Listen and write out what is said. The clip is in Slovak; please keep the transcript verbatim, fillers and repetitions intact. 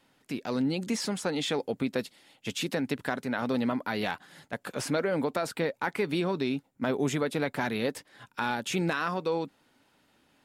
Ale nikdy som sa nešiel opýtať, že či ten typ karty náhodou nemám aj ja. Tak smerujem k otázke, aké výhody majú užívateľia kariet a či náhodou